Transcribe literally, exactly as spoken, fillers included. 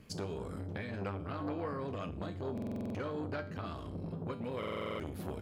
store and around the world on Michael Joe dot com. What more for